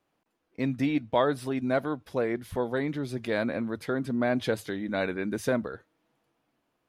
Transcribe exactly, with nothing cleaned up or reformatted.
Indeed, Bardsley never played for Rangers again and returned to Manchester United in December.